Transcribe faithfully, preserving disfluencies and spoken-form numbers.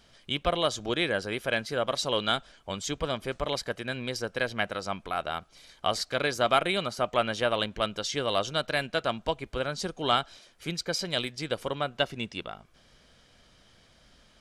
i per les voreres, a diferència de Barcelona, on sí ho poden fer per les que tenen més de tres metres d'amplada. Els carrers de barri on està planejada la implantació de la zona trenta tampoc hi podran circular fins que senyalitzi de forma definitiva.